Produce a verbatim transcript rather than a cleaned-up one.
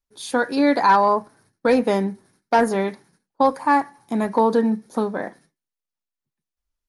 short-eared owl, raven, buzzard, polecat, and a golden plover.